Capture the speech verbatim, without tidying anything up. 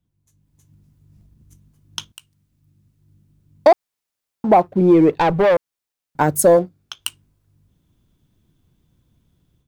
Ọ gbakwunyere abụọ, atọ.